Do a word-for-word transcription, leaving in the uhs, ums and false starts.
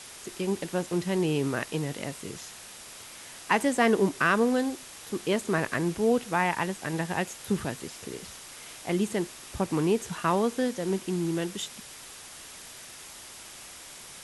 irgendetwas unternehmen, erinnert er sich. Als er seine Umarmungen zum ersten Mal anbot, war er alles andere als zuversichtlich. Er ließ sein Portemonnaie zu Hause, damit ihn niemand bestieg.